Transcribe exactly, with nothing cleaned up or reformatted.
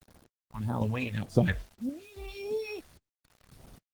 on Halloween outside.